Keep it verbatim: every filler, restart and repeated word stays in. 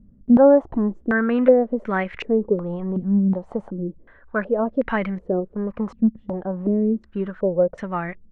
Nilus passed the remainder of his life tranquilly in the island of Sicily, where he occupied himself in the construction of various beautiful works of art.